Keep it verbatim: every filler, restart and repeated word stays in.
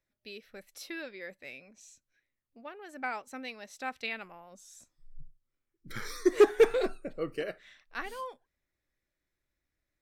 beef with two of your things. One was about something with stuffed animals. Okay. I don't...